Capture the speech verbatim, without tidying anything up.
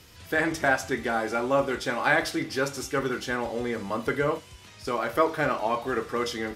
Fantastic guys, I love their channel. I actually just discovered their channel only a month ago, so I felt kind of awkward approaching them